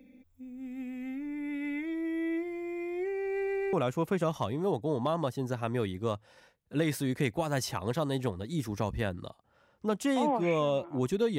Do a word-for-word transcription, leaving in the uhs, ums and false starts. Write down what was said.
对我来说非常好，因为我跟我妈妈现在还没有一个类似于可以挂在墙上那种的艺术照片呢。那这个我觉得也